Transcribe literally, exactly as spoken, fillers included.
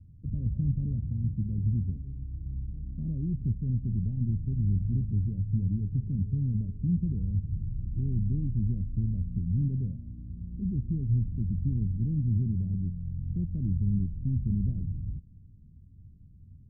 Preparação para o ataque das divisões. Para isso foram convidados todos os grupos de artilharia de campanha da quinta D E e o doze G A C da segunda D E, e de suas respectivas grandes unidades, totalizando cinco unidades.